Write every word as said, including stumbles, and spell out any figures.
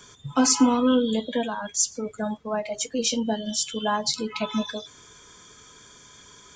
A smaller liberal arts program provides education balanced to largely technical.